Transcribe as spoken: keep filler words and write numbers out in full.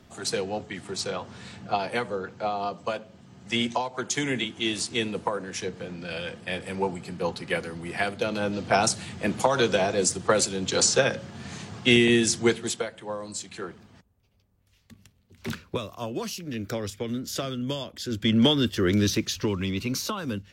For sale won't be for sale uh, ever, uh, but the opportunity is in the partnership and, uh, and and what we can build together. And we have done that in the past. And part of that, as the president just said, is with respect to our own security. Well, our Washington correspondent, Simon Marks, has been monitoring this extraordinary meeting. Simon,